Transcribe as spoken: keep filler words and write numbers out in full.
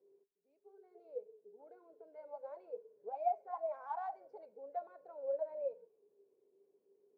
దీపం లేని గూడె ఉంటుందేమో కానీ వైఎస్ఆర్ని ఆరాధించని గుండె మాత్రం ఉండదని